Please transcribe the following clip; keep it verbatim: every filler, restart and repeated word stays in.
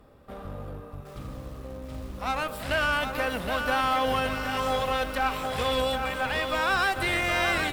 عرفناك الهدى والنور تحدو بالعباد